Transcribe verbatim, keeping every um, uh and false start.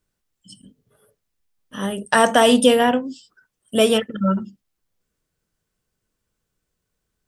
Ay, hasta ahí llegaron. Leyeron.